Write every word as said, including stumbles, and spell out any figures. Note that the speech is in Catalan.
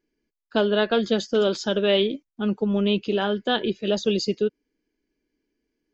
Caldrà que el gestor del servei en comuniqui l'alta i fer la sol·licitud.